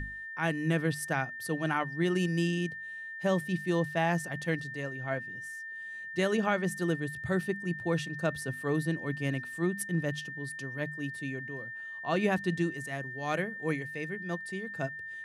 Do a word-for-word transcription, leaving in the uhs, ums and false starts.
I never stop. So when I really need healthy fuel fast, I turn to Daily Harvest. Daily Harvest delivers perfectly portioned cups of frozen organic fruits and vegetables directly to your door. All you have to do is add water or your favorite milk to your cup,